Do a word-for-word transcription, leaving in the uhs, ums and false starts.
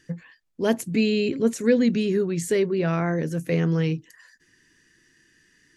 Let's be, let's really be who we say we are as a family.